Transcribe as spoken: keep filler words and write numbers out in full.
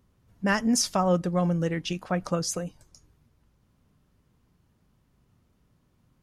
Matins followed the Roman liturgy quite closely.